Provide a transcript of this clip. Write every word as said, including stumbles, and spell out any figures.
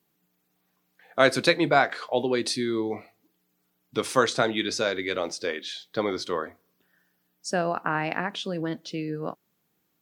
All right, so take me back all the way to the first time you decided to get on stage. Tell me the story. So I actually went to